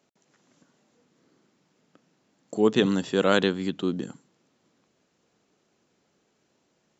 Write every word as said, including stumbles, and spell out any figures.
копим на феррари в ютубе